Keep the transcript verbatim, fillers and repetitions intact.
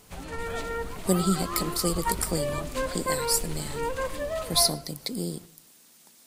When he had completed the cleaning, he asked the man for something to eat.